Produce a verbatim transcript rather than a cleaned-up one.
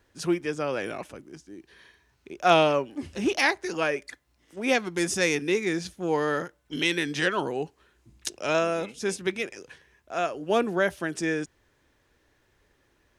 tweet this. I was like, no, fuck this dude. Um, he acted like we haven't been saying niggas for men in general uh, since the beginning. Uh, one reference is